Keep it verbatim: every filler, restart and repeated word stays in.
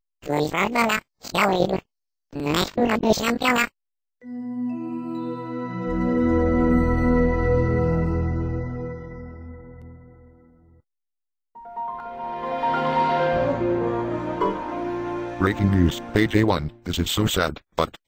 cười phá ra là, xéo ý được. Này cứ làm người xem theo là. Breaking news, page A one, this is so sad, but